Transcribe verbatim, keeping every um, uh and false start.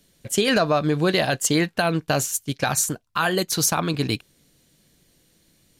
erzählt, aber mir wurde erzählt dann, dass die Klassen alle zusammengelegt